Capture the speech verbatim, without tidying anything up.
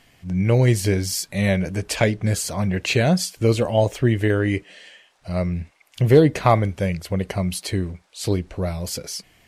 the noises and the tightness on your chest. Those are all three very, um, very common things when it comes to sleep paralysis.